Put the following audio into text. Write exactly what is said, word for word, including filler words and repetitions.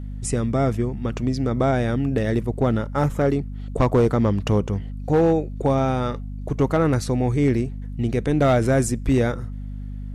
jinsi ambavyo matumizi mabaya ya muda yalivyokuwa na athari kwako wewe kama mtoto. Kwa kwa kutokana na somo hili, ningependa wazazi pia